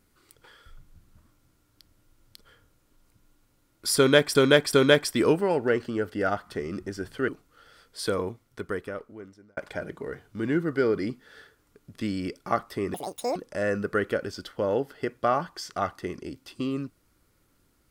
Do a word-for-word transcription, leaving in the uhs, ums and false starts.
So next, so next, so next, the overall ranking of the Octane is a three. So the Breakout wins in that category. Maneuverability, the Octane is eighteen, and the Breakout is a twelve. Hitbox, Octane eighteen.